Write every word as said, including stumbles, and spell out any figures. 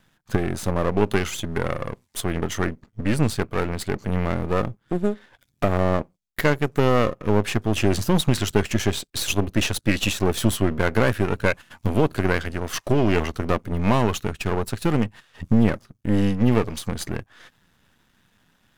ты сама работаешь, у тебя свой небольшой бизнес, я правильно, если я понимаю, да? Угу. А как это вообще получилось? Не в том смысле, что я хочу сейчас, чтобы ты сейчас перечислила всю свою биографию, такая, ну вот, когда я ходила в школу, я уже тогда понимала, что я хочу работать с актерами. Нет, и не в этом смысле.